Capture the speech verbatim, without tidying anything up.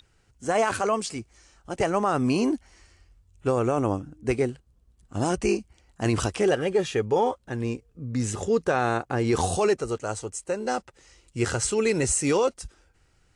זה היה החלום שלי. אמרתי, אני לא מאמין. לא, לא, לא, דגל. אמרתי, אני מחכה לרגע שבו אני, בזכות ה- היכולת הזאת לעשות סטנדאפ, יחסו לי נסיעות